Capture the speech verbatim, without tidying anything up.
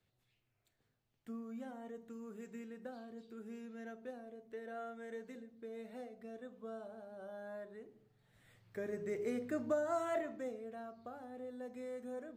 तू यार तू ही दिलदार, तू ही मेरा प्यार, तेरा मेरे दिल पे है घर बार। कर दे एक बार बेड़ा पार, लगे घर